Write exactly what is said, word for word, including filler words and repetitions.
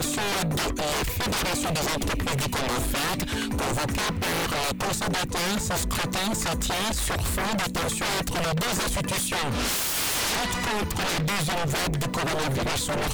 sud fédération des entreprises du Comafed, convoqué par consommateurs, ce scrutin se tient sur fond de tensions entre les deux institutions. Vote contre les deux enveloppes du coronavirus sur leur